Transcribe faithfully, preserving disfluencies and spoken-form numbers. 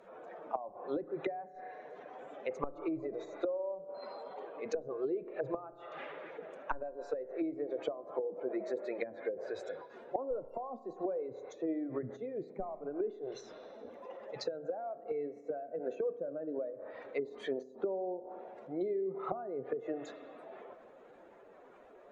of liquid gas. It's much easier to store, it doesn't leak as much, and as I say, it's easier to transport through the existing gas grid system. One of the fastest ways to reduce carbon emissions, it turns out, is, uh, in the short term anyway, is to install new, highly efficient